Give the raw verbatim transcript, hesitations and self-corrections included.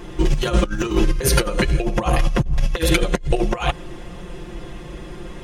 Yeah, blue, it's gonna be alright. It's gonna be alright.